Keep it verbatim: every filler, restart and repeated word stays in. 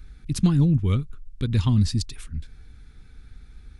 It's my old work, but the harness is different.